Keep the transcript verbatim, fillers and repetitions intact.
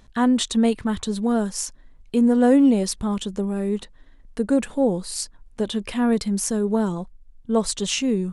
And to make matters worse, in the loneliest part of the road, the good horse, that had carried him so well, lost a shoe.